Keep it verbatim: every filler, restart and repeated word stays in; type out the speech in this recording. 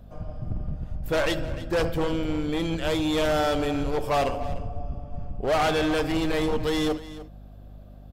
فعدة من أيام أخر. وعلى الذين يطيق